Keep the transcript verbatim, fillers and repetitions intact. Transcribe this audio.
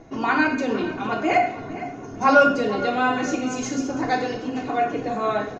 মানার জন্য, আমাদের ভালোর জন্য। যেমন আমরা শিখেছি সুস্থ থাকার জন্য কী কী খাবার খেতে হয়,